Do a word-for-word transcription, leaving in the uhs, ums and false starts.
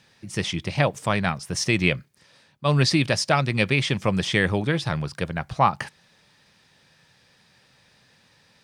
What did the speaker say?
It's issued to help finance the stadium. Milne received a standing ovation from the shareholders and was given a plaque.